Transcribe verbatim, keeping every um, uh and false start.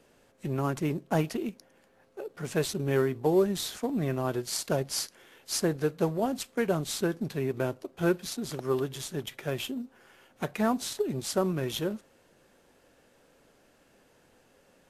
In nineteen eighty, Professor Mary Boyce from the United States said that the widespread uncertainty about the purposes of religious education accounts in some measure